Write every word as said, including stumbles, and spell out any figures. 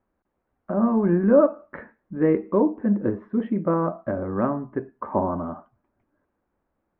Oh, look! They opened a sushi bar around the corner.